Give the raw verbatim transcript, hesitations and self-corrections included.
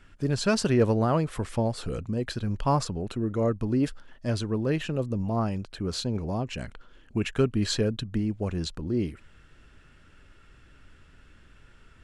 The necessity of allowing for falsehood makes it impossible to regard belief as a relation of the mind to a single object, which could be said to be what is believed.